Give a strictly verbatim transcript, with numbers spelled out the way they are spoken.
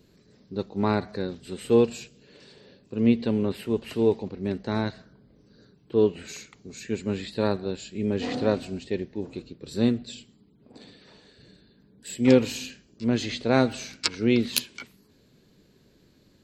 da comarca dos Açores. Permitam-me, na sua pessoa, cumprimentar todos os senhores magistradas e magistrados do Ministério Público aqui presentes, senhores magistrados, juízes,